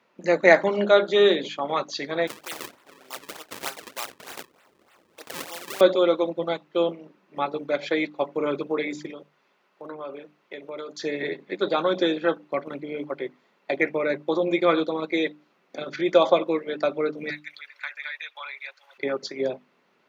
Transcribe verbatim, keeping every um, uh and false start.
দেখো এখনকার যে সমাজ সেখানে হয়তো এরকম কোন একজন মাদক ব্যবসায়ীর খপ্পরে হয়তো পড়ে গেছিল কোনোভাবে। এরপরে হচ্ছে এই তো জানোই তো এইসব ঘটনা কিভাবে ঘটে, একের পর এক প্রথম দিকে হয়তো তোমাকে ফ্রিতে অফার করবে, তারপরে তুমি একদিন দুই দিন খাইতে খাইতে পরে গিয়া তোমাকে হচ্ছে গিয়া